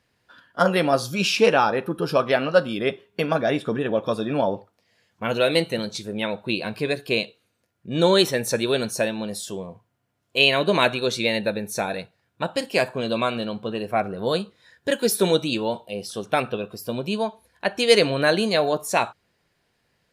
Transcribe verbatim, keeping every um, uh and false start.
andremo a sviscerare tutto ciò che hanno da dire e magari scoprire qualcosa di nuovo. Ma naturalmente non ci fermiamo qui, anche perché noi senza di voi non saremmo nessuno. E in automatico ci viene da pensare, ma perché alcune domande non potete farle voi? Per questo motivo, e soltanto per questo motivo, attiveremo una linea WhatsApp